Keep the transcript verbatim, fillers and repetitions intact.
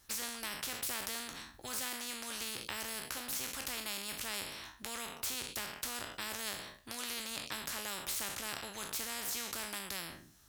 जों नाख्रेबजादों। अजानि मुलि आरो खोमसि फोथायनायनिफ्राय बरफथि डाक्टर आरो मुलिनि आंखालाव फिसाफ्रा अबथिरा जिउ गारनांदों।